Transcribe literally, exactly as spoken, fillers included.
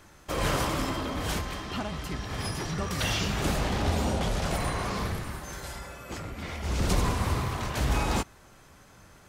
파란팀 너무